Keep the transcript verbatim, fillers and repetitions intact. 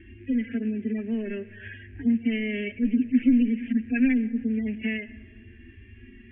come fare un di lavoro, anche è difficile di sfruttamento, quindi anche